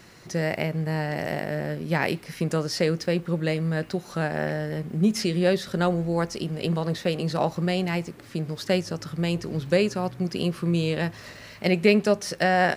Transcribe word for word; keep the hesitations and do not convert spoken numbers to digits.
En uh, ja, ik vind dat het C O twee probleem uh, toch uh, niet serieus genomen wordt in, in Waddinxveen in zijn algemeenheid. Ik vind nog steeds dat de gemeente ons beter had moeten informeren. En ik denk dat uh,